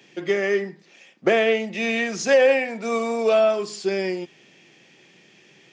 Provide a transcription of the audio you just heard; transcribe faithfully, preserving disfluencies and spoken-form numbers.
Bem dizendo ao Senhor.